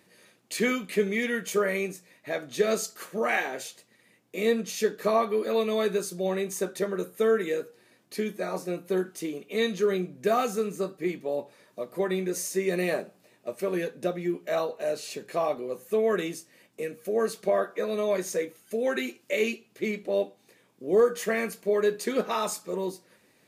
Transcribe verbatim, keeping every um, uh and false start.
Two commuter trains have just crashed in Chicago, Illinois this morning, September the thirtieth, two thousand thirteen, injuring dozens of people, according to C N N, affiliate W L S Chicago. Authorities in Forest Park, Illinois say forty-eight people were transported to hospitals